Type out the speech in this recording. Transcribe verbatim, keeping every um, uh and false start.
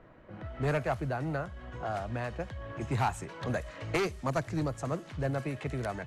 මේ රටේ අපි දන්නා මෑත ඉතිහාසය. හොඳයි. ඒ මතක් කිරීමත් සමග දැන් අපි කෙටි විරාමයක්